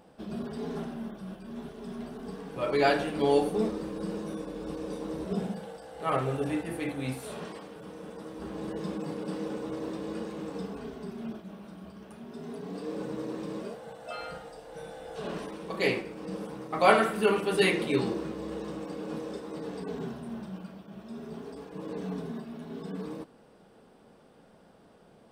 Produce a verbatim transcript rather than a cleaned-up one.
Vai pegar de novo. Ah, não devia ter feito isso. Ok. Agora nós precisamos fazer aquilo.